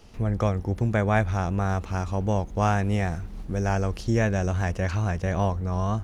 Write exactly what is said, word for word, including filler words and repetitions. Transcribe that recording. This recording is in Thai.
วันก่อนกูเพิ่งไปไหว้พระมาพระเขาบอกว่าเนี่ยเวลาเราเครียดอะเราหายใจเข้าหายใจออกเนาะ